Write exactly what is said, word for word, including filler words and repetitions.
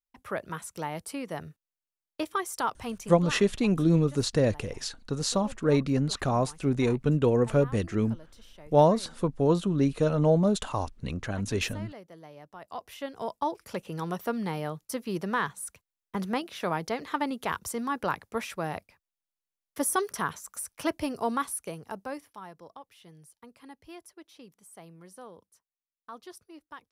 separate mask layer to them. If I start painting From the shifting gloom of the staircase to the soft radiance cast through the open door of her bedroom was, for poor Zulika, an almost heartening transition. Solo the layer by Option or Alt-clicking on the thumbnail to view the mask, and make sure I don't have any gaps in my black brushwork. For some tasks, clipping or masking are both viable options and can appear to achieve the same result. I'll just move back